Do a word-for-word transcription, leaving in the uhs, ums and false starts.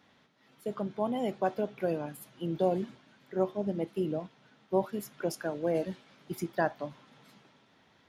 Se compone de cuatro pruebas: indol, rojo de metilo, Voges-Proskauer y citrato.